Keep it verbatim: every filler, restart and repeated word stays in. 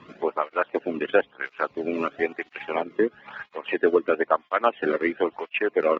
pues la verdad es que fue un desastre, o sea, tuvo un accidente impresionante, con siete vueltas de campana, se le rehizo el coche, pero